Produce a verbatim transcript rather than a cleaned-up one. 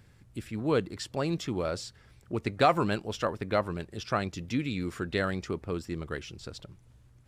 If you would, explain to us what the government, we'll start with the government, is trying to do to you for daring to oppose the immigration system.